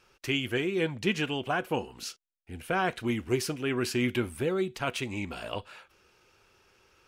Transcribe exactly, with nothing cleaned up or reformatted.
T V and digital platforms. In fact, we recently received a very touching email